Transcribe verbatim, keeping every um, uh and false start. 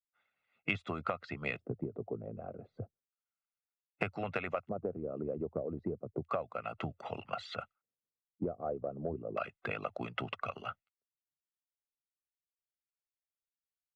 Istui kaksi miestä tietokoneen ääressä. He kuuntelivat materiaalia, joka oli siepattu kaukana Tukholmassa ja aivan muilla laitteilla kuin tutkalla.